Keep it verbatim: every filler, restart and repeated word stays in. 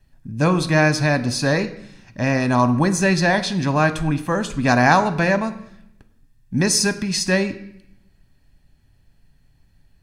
Those guys had to say. And on Wednesday's action, July twenty-first, we got Alabama, Mississippi State,